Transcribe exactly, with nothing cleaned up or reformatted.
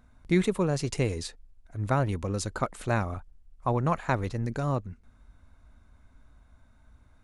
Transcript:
Beautiful as it is, and valuable as a cut flower, I would not have it in the garden.